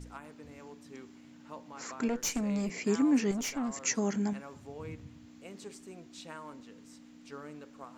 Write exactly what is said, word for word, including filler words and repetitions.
Включи мне фильм «Женщина в черном».